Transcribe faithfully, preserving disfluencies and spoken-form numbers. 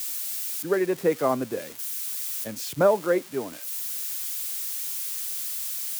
You're ready to take on the day and smell great doing it.